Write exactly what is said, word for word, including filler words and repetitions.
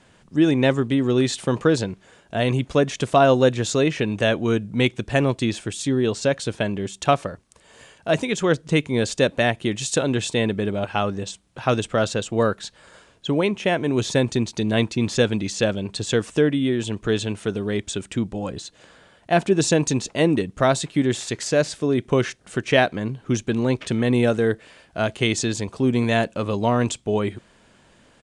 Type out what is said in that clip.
really never be released from prison. Uh, and he pledged to file legislation that would make the penalties for serial sex offenders tougher. I think it's worth taking a step back here just to understand a bit about how this how this process works. So Wayne Chapman was sentenced in nineteen seventy-seven to serve thirty years in prison for the rapes of two boys. After the sentence ended, prosecutors successfully pushed for Chapman, who's been linked to many other uh, cases, including that of a Lawrence boy